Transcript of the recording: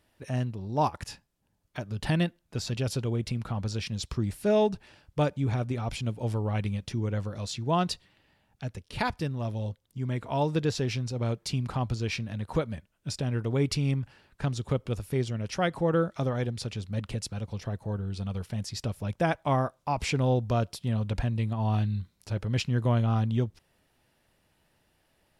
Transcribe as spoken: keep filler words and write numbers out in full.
and locked. At Lieutenant, the suggested away team composition is pre-filled, but you have the option of overriding it to whatever else you want. At the captain level, you make all the decisions about team composition and equipment. A standard away team comes equipped with a phaser and a tricorder. Other items such as medkits, medical tricorders, and other fancy stuff like that are optional, but, you know, depending on the type of mission you're going on, you'll